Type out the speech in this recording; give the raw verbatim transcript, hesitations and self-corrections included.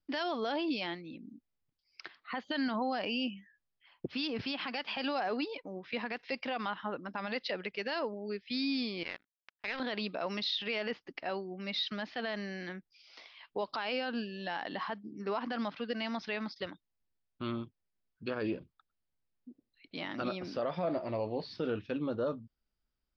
ده والله يعني حاسه ان هو ايه، في في حاجات حلوه قوي، وفي حاجات فكره ما ح- ما اتعملتش قبل كده، وفي حاجات غريبه او مش رياليستيك او مش مثلا واقعيه ل- لحد لواحده المفروض ان هي مصريه مسلمه امم دي حقيقة. انا يعني. الصراحة انا انا ببص للفيلم ده